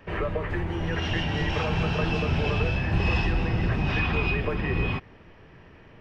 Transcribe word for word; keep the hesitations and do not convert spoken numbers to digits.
За последние несколько дней в разных районах города военные и инфекционные потери.